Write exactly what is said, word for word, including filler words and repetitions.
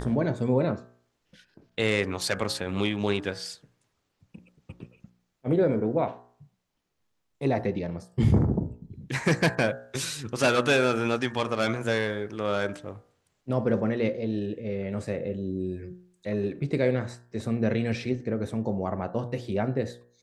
Son buenas, son muy buenas. Eh, no sé, pero se ven muy bonitas. A mí lo que me preocupa es la estética nomás. O sea, no te, no, te no te importa realmente lo de adentro. No, pero ponele el, eh, no sé, el, el, viste que hay unas que son de Rhino Shield, creo que son como armatoste gigantes.